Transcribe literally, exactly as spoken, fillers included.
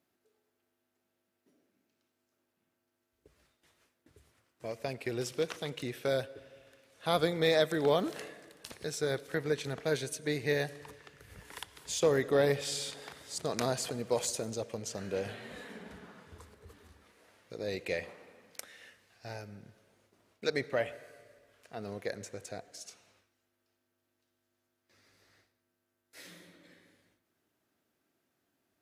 Well, thank you, Elizabeth. Thank you for having me, everyone. It's a privilege and a pleasure to be here. Sorry, Grace. It's not nice when your boss turns up on Sunday. But there you go. Um, let me pray, and then we'll get into the text.